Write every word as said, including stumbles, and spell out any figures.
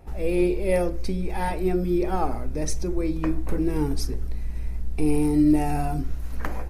A L T I M E R. That's the way you pronounce it. And uh,